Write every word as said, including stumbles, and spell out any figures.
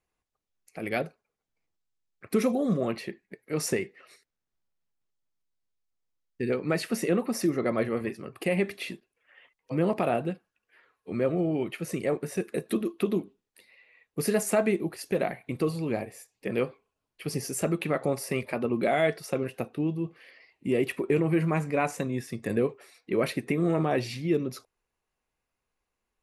Tá ligado? Tu jogou um monte, eu sei. Entendeu? Mas, tipo assim, eu não consigo jogar mais de uma vez, mano, porque é repetido. A mesma parada, o mesmo. Tipo assim, é, é tudo, tudo. Você já sabe o que esperar em todos os lugares, entendeu? Tipo assim, você sabe o que vai acontecer em cada lugar, tu sabe onde tá tudo. E aí, tipo, eu não vejo mais graça nisso, entendeu? Eu acho que tem uma magia no